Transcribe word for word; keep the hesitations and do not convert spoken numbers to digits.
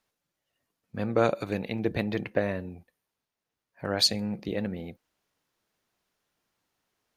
Member of an independent band, harassing the enemy.